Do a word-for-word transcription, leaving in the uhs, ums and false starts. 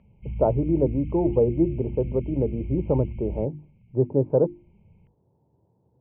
साहिबी नदी को वैदिक दृशद्वती नदी ही समझते हैं, जिसने सरस